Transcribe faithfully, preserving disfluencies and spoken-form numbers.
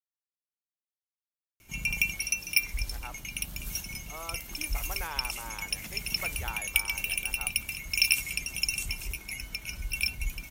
นะครับที่สัมมนามาเนี่ยที่บรรยายมา